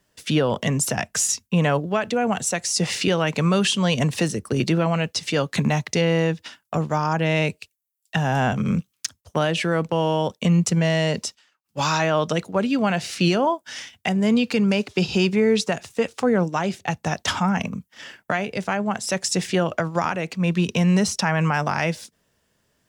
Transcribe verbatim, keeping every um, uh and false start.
feel in sex? You know, what do I want sex to feel like emotionally and physically? Do I want it to feel connective, erotic, um, pleasurable, intimate, wild? Like, what do you want to feel? And then you can make behaviors that fit for your life at that time, right? If I want sex to feel erotic, maybe in this time in my life,